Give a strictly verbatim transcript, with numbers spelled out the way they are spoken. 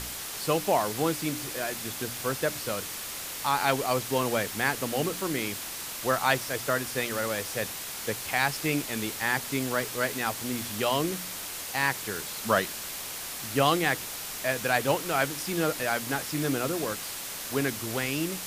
So far, we've only seen uh, just this first episode. I, I, I was blown away. Matt, the moment for me where I, I started saying it right away, I said the casting and the acting right right now from these young actors. Right. Young actors uh, that I don't know. I haven't seen. Uh, I've not seen them in other works. When Egwene